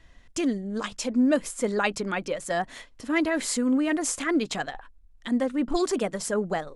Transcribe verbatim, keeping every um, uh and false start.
Delighted, most delighted, my dear sir, to find how soon we understand each other, and that we pull together so well.